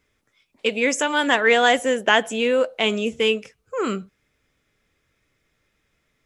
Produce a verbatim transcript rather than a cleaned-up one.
If you're someone that realizes that's you and you think, hmm,